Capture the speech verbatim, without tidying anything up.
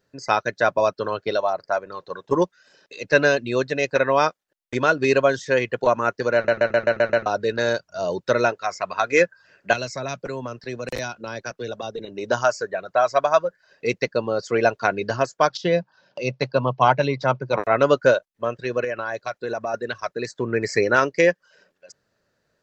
සාකච්ඡා පවත්වනවා කියලා වාර්තා වෙනවා තොරතුරු. එතන නියෝජනය කරනවා විමල් වීරවංශ හිටපු අමාත්‍යවරයා දෙන උත්තර ලංකා සභාවය, ඩලසලාපෙරුව මන්ත්‍රීවරයා නායකත්වය ලබා දෙන නිදහස් ජනතා සභාව, ඒත් එක්කම ශ්‍රී ලංකා නිදහස් පක්ෂය, ඒත් එක්කම පාටලී චාම්පික රණවක මන්ත්‍රීවරයා නායකත්වය ලබා දෙන හතළිස් තුන් වෙනි සේනාංකය,